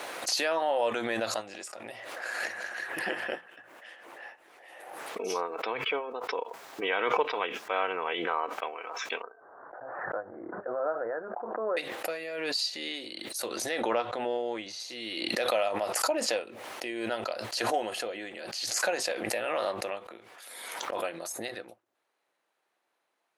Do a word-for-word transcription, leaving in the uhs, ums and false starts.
治安は悪めな感じですかね。まあ東京だとやることがいっぱいあるのがいいなと思いますけどね。確かに。まあなんかやることはいっぱいあるし、そうですね、娯楽も多いし、だからまあ疲れちゃうっていう、なんか地方の人が言うには疲れちゃうみたいなのはなんとなくわかりますね。でも